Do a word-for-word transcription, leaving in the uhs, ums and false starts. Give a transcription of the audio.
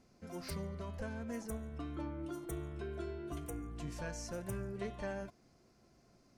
Au chaud dans ta maison, tu façonnes l'état.